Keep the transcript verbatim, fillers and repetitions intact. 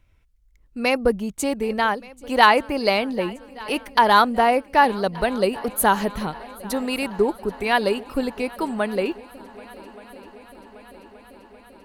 ਮੈਂ ਬਗੀਚੇ ਦੇ ਨਾਲ ਕਿਰਾਏ 'ਤੇ ਲੈਣ ਲਈ ਇੱਕ ਆਰਾਮਦਾਇਕ ਘਰ ਲੱਭਣ ਲਈ ਉਤਸ਼ਾਹਿਤ ਹਾਂ ਜੋ ਮੇਰੇ ਦੋ ਕੁੱਤਿਆਂ ਲਈ ਖੁੱਲ੍ਹ ਕੇ ਘੁੰਮਣ ਲਈ